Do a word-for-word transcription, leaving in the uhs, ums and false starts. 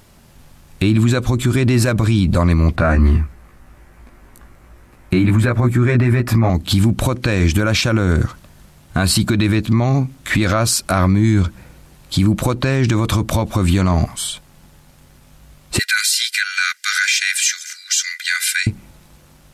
Et il vous a procuré des abris dans les montagnes. Et il vous a procuré des vêtements qui vous protègent de la chaleur, ainsi que des vêtements, cuirasses, armures, qui vous protègent de votre propre violence. C'est ainsi qu'Allah parachève sur vous son bienfait